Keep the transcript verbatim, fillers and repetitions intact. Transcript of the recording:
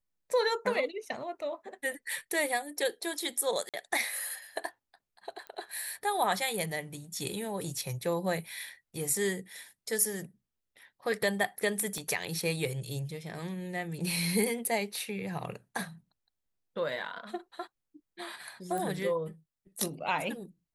做就对，然后就想那么多。对，想说就就去做这样。但我好像也能理解，因为我以前就会也是就是会跟大跟自己讲一些原因，就想嗯，那明天再去好了。对啊，就是那我觉得很多阻碍。就是